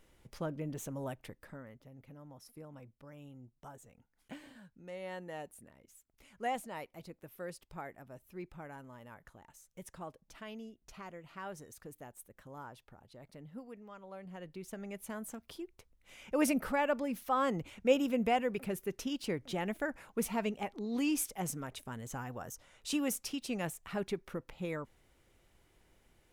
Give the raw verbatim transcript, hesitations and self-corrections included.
plugged into some electric current and can almost feel my brain buzzing. Man, that's nice. Last night, I took the first part of a three-part online art class. It's called Tiny Tattered Houses, because that's the collage project, and who wouldn't want to learn how to do something that sounds so cute? It was incredibly fun, made even better because the teacher, Jennifer, was having at least as much fun as I was. She was teaching us how to prepare